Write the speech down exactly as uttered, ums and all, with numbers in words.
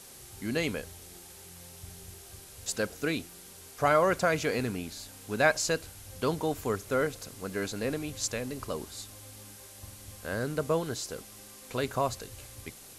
You name it. Step three. Prioritize your enemies. With that said, don't go for a thirst when there is an enemy standing close. And a bonus tip. Play caustic,